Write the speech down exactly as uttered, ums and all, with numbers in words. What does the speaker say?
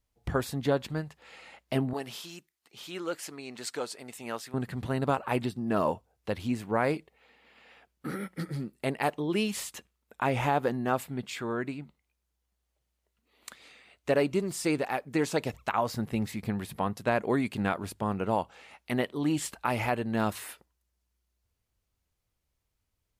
person judgment. And when he he looks at me and just goes, anything else you want to complain about? I just know that he's right. And at least I have enough maturity that I didn't say that there's like a thousand things you can respond to that, or you cannot respond at all. And at least I had enough